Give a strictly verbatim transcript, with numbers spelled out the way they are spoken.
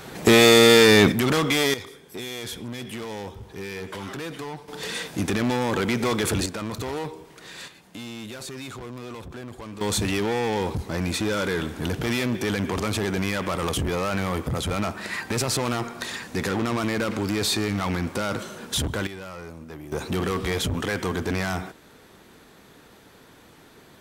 Eh, yo creo que es un hecho eh, concreto y tenemos, repito, que felicitarnos todos. Y ya se dijo en uno de los plenos cuando se llevó a iniciar el, el expediente la importancia que tenía para los ciudadanos y para las ciudadanas de esa zona de que de alguna manera pudiesen aumentar su calidad de vida. Yo creo que es un reto que tenía